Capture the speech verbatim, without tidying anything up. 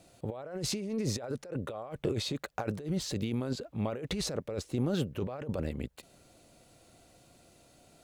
وارانسی ہندی زیادٕ تر گھاٹ ٲسِکھ اردٲہمہِ صدی منٛز مرٲٹھی سرپرستی منٛز دُبارٕ بنٲومٕتۍ